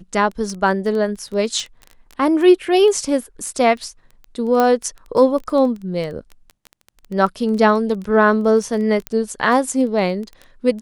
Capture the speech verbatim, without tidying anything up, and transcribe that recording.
picked up his bundle and switch, and retraced his steps towards Overcombe Mill, knocking down the brambles and nettles as he went with